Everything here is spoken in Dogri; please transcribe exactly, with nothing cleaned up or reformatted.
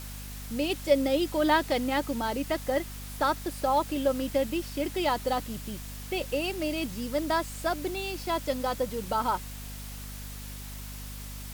में चेन्नई कोला कन्याकुमारी तक्कर सत्त सौ किलोमीटर दी शिड़क यात्रा कीती ते एह् मेरे जीवन दा सभनें शा चंगा तजुर्बे हा।